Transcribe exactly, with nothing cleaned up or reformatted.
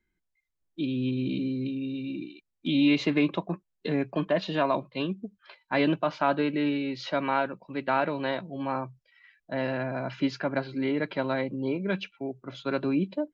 E, e esse evento é, acontece já lá há um tempo. Aí ano passado eles chamaram, convidaram, né, uma é, física brasileira, que ela é negra, tipo professora do ITA,